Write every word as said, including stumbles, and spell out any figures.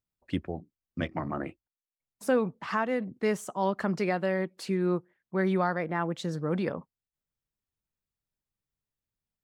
people make more money. So how did this all come together to where you are right now, which is Rodeo?